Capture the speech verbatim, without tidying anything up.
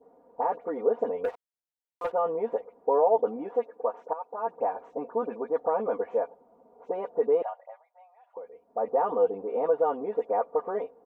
Ad-free listening, Amazon Music, or all the music plus top podcasts included with your Prime membership. Stay up to date on everything newsworthy by downloading the Amazon Music app for free.